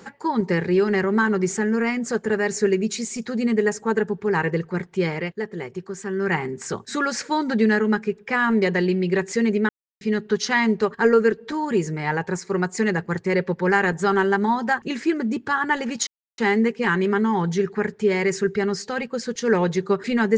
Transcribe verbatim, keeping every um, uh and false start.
Racconta il rione romano di San Lorenzo attraverso le vicissitudini della squadra popolare del quartiere, l'Atletico San Lorenzo. Sullo sfondo di una Roma che cambia dall'immigrazione di fino Ottocento all'overtourism e alla trasformazione da quartiere popolare a zona alla moda, il film dipana le vicende che animano oggi il quartiere sul piano storico e sociologico, fino ad